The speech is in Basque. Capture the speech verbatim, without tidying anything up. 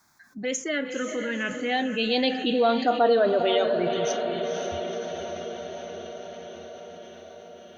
Beste artropodoen artean, gehienek hiru hanka pare baino gehiago dituzte.